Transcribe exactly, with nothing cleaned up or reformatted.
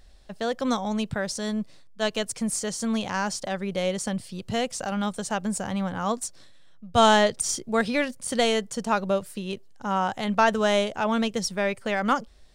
I feel like I'm the only person that gets consistently asked every day to send feet pics. I don't know if this happens to anyone else, but we're here today to talk about feet. Uh, and by the way, I want to make this very clear. I'm not